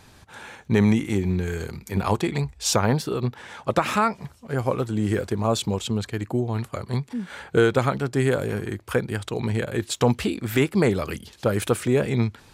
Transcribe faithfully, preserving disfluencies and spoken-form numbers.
nemlig en, øh, en afdeling, Science hedder den, og der hang, og jeg holder det lige her, det er meget småt, så man skal have de gode øjne frem, ikke? Mm. Øh, der hang der det her, et print, jeg står med her, et Storm P vægmaleri, der efter flere end